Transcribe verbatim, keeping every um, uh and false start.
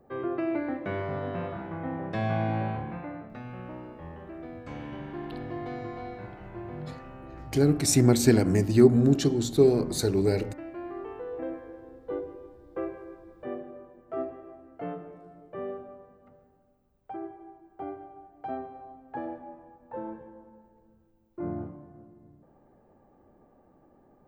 Claro que sí, Marcela, me dio mucho gusto saludarte.